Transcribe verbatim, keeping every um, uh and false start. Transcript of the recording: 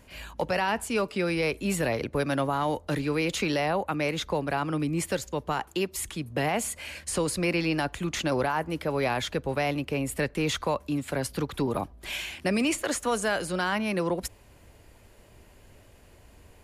Operacijo, ki jo je Izrael poimenoval Rjoveči lev, ameriško obrambno ministrstvo pa epski bes, so usmerili na ključne uradnike, vojaške poveljnike in strateško infrastrukturo. Na ministrstvo za zunanje in evropske